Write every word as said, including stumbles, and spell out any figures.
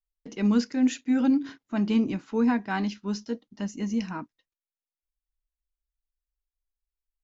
ihr Muskeln spüren, von denen ihr vorher gar nicht wusstet, dass ihr sie habt.